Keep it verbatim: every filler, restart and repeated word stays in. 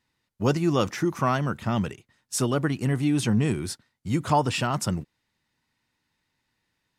Whether you love true crime or comedy, celebrity interviews or news, you call the shots on